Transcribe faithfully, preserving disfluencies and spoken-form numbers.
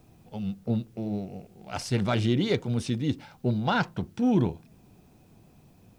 um, um, um, a selvageria, como se diz, o mato puro.